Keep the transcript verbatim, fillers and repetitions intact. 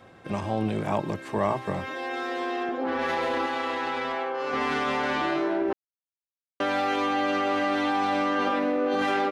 and a whole new outlook for opera.